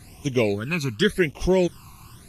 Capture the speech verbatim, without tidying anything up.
ago, and there's a different crow